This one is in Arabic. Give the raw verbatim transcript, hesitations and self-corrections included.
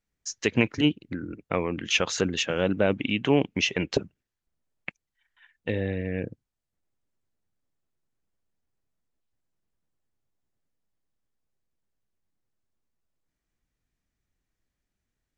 تكنيكلي او الشخص اللي شغال بقى بايده مش انت. آه،